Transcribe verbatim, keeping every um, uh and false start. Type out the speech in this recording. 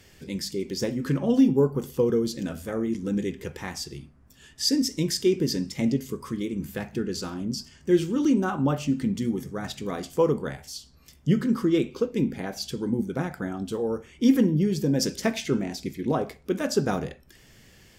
Inkscape is that you can only work with photos in a very limited capacity. Since Inkscape is intended for creating vector designs, there's really not much you can do with rasterized photographs. You can create clipping paths to remove the background, or even use them as a texture mask if you like, but that's about it.